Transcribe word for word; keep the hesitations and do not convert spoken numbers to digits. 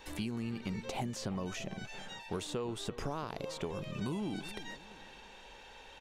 feeling intense emotion. We're so surprised or moved